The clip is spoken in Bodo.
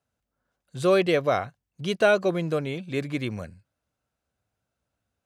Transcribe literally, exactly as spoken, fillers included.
जयदेवआ गीता ग'बिंदनि लिरगिरिमोन।